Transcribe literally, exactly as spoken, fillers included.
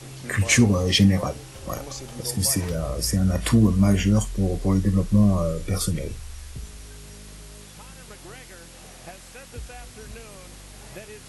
culture euh, générale. Voilà. Parce que c'est euh, c'est un atout majeur pour, pour le développement euh, personnel.